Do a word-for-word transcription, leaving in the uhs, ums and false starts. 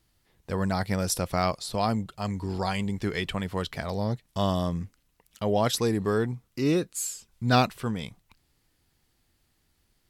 that were knocking that stuff out. So I'm I'm grinding through A twenty-four's catalog. Um, I watched Lady Bird. It's not for me.